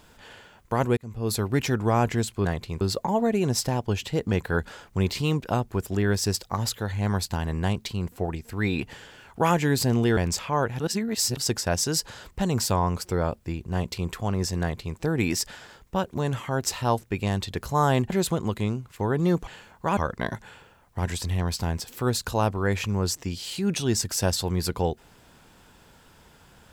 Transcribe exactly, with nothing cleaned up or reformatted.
Broadway composer Richard Rodgers was already an established hitmaker when he teamed up with lyricist Oscar Hammerstein in nineteen forty-three. Rodgers and Lyran's Heart had a series of successes, penning songs throughout the nineteen twenties and nineteen thirties. But when Hart's health began to decline, Rodgers went looking for a new partner. Rodgers and Hammerstein's first collaboration was the hugely successful musical